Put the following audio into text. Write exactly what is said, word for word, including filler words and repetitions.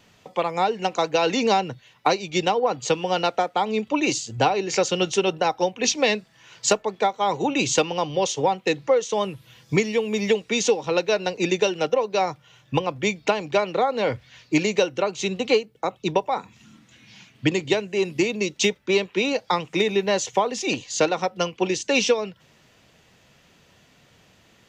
Parangal ng kagalingan ay iginawad sa mga natatanging pulis dahil sa sunod-sunod na accomplishment sa pagkakahuli sa mga most wanted person, milyong-milyong piso halaga ng illegal na droga, mga big-time gun runner, illegal drug syndicate at iba pa. Binigyan din din ni Chief P N P ang cleanliness policy sa lahat ng police station